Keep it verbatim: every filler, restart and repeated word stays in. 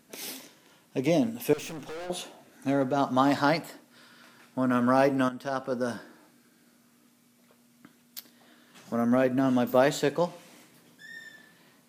Again, fishing poles, they're about my height when I'm riding on top of the, when I'm riding on my bicycle.